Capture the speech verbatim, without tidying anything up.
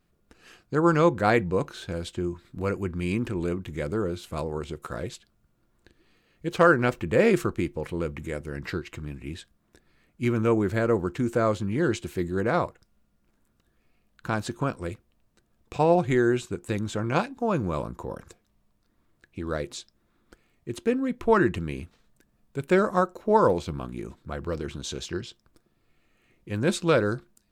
There were no guidebooks as to what it would mean to live together as followers of Christ. It's hard enough today for people to live together in church communities, even though we've had over two thousand years to figure it out. Consequently, Paul hears that things are not going well in Corinth. He writes, "It's been reported to me that there are quarrels among you, my brothers and sisters. In this letter,